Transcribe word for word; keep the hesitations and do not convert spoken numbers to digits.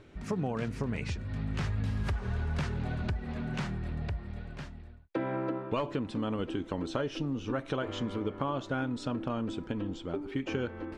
for more information. Welcome to Manawatu Conversations, recollections of the past and sometimes opinions about the future.